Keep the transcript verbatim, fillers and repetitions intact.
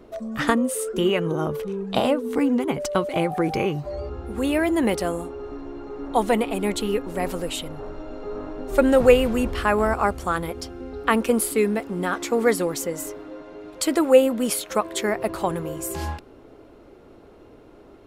and stay in love every minute of every day. We are in the middle of an energy revolution. From the way we power our planet and consume natural resources, to the way we structure economies.